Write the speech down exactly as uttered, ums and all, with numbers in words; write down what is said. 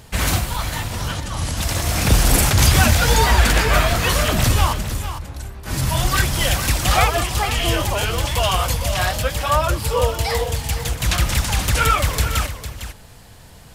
That's a console.